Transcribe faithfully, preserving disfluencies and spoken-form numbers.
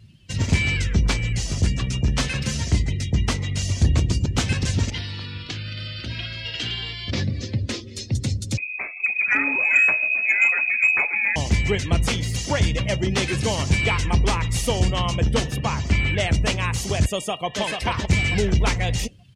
Grit my teeth, spray to every nigga's gone. Got my block sewn on a dope spot. Last thing I sweat, so suck a punk cop. Move like a